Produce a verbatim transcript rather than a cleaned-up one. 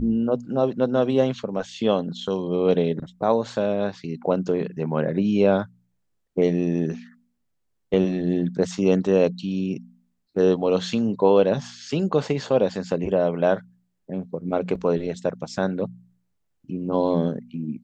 no, no, no, no había información sobre las causas y cuánto demoraría. El, el presidente de aquí se demoró cinco horas, cinco o seis horas en salir a hablar, a informar qué podría estar pasando y no, y